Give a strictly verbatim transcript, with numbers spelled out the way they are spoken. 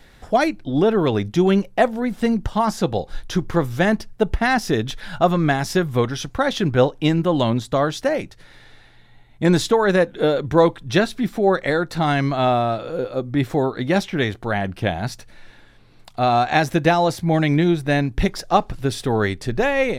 quite literally doing everything possible to prevent the passage of a massive voter suppression bill in the Lone Star State. In the story that uh, broke just before airtime, uh, uh, before yesterday's broadcast, uh, as the Dallas Morning News then picks up the story today